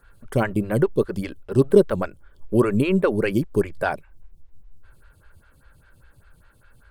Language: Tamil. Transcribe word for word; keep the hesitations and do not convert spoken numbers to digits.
நூற்றாண்டின் நடுப்பகுதியில் ருத்ரதமன் ஒரு நீண்ட உரையைப் பொறித்தார்.